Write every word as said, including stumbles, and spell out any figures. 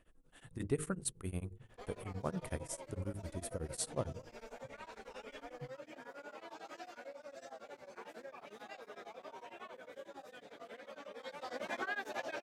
The difference being that in one case the movement is very slow,